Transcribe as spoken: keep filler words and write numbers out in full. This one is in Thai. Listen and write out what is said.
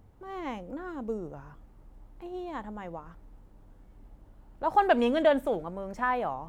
แม่งน่าเบื่อไอ้เหี้ยทำไมวะแล้วคนแบบนี้เงินเดือนสูงอะมึงใช่หรอ